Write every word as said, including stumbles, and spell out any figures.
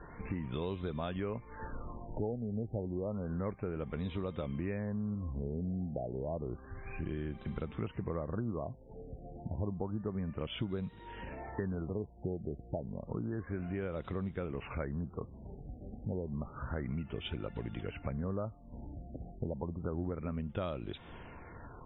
Sí, dos de mayo, con inestabilidad en el norte de la península también, en Baleares. Eh, temperaturas que por arriba bajar un poquito mientras suben en el resto de España. Hoy es el día de la crónica de los jaimitos. No hay más jaimitos en la política española, en la política gubernamental.